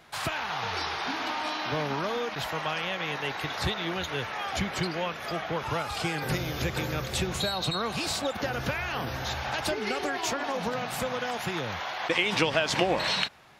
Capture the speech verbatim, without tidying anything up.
Foul. The road is for Miami, and they continue in the two two one full-court press. Cam Payne picking up two fouls in a row. He slipped out of bounds. That's another turnover on Philadelphia. The Angel has more.